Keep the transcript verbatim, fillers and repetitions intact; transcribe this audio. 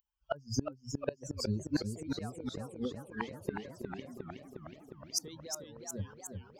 睡觉。